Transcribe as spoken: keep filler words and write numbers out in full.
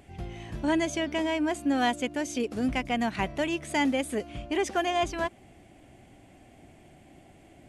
お話を伺いますのは瀬戸市文化課の服部育さんです。よろしくお願いします。